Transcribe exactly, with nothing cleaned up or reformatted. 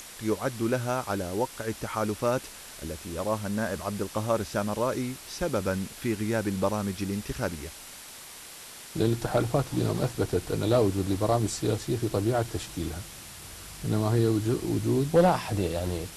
يعد لها على وقع التحالفات التي يراها النائب عبد القهار السامرائي سببا في غياب البرامج الانتخابية. لأن التحالفات اليوم أثبتت أن لا وجود لبرامج سياسية في طبيعة تشكيلها، إنما هي وجود ولا أحد يعني